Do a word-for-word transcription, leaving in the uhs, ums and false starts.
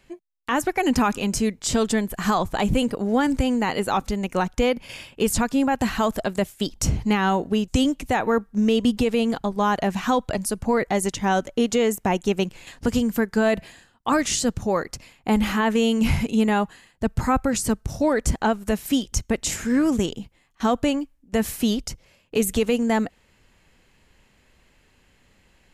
As we're going to talk into children's health, I think one thing that is often neglected is talking about the health of the feet. Now, we think that we're maybe giving a lot of help and support as a child ages by giving, looking for good arch support and having, you know, the proper support of the feet. But truly, helping the feet is giving them